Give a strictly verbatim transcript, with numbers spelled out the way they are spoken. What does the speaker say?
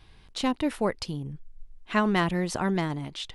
Chapter fourteen. How Matters Are Managed.